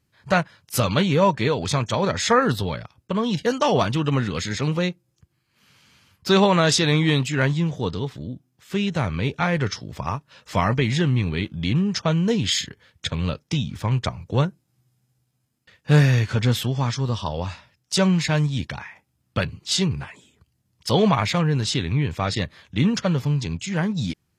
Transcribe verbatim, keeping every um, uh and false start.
但怎么也要给偶像找点事儿做呀，不能一天到晚就这么惹是生非。最后呢，谢灵运居然因祸得福，非但没挨着处罚，反而被任命为临川内史，成了地方长官。哎，可这俗话说得好啊，江山易改，本性难移。走马上任的谢灵运发现临川的风景居然也